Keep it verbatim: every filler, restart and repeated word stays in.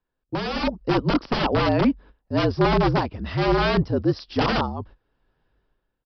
Well, it looks that way, as long as I can hang on to this job.